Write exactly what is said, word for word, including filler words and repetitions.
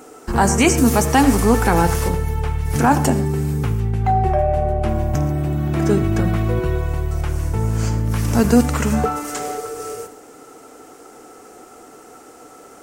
А здесь мы поставим в углу кроватку. Правда? Кто это там? Пойду открою.